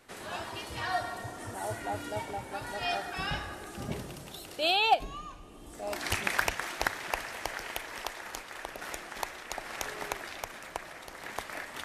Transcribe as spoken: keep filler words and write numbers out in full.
Lauf, lauf, lauf, lauf, lauf, lauf. Steh! So.